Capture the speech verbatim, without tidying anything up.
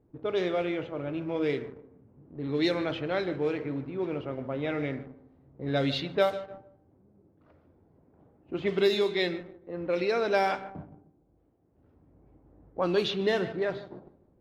Sectores de varios organismos de, del Gobierno Nacional, del Poder Ejecutivo, que nos acompañaron en, en la visita. Yo siempre digo que en, en realidad la, cuando hay sinergias